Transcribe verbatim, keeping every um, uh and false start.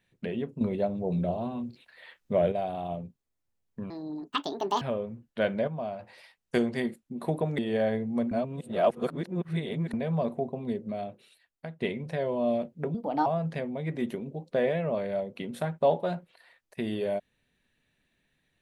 để giúp người dân vùng đó gọi là ừ, phát triển kinh tế hơn. Rồi nếu mà thường thì khu công nghiệp mình ở ở Philippines, nếu mà khu công nghiệp mà phát triển theo đúng của nó, theo mấy cái tiêu chuẩn quốc tế rồi kiểm soát tốt á, thì